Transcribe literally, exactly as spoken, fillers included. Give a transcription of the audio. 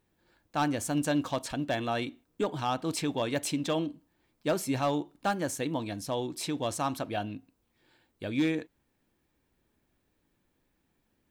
單日新增確診病例喐下都超過一千宗，有時候單日死亡人數超過三十人。由於